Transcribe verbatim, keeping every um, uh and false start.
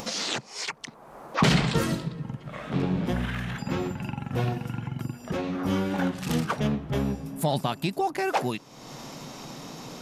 Falta aqui qualquer coisa.